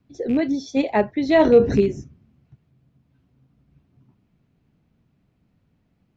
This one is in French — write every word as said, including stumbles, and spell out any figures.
modifié à plusieurs reprises.